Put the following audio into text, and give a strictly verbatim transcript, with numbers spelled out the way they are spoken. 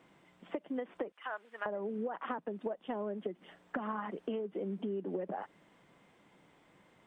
sickness that comes, no matter what happens, what challenges, God is indeed with us.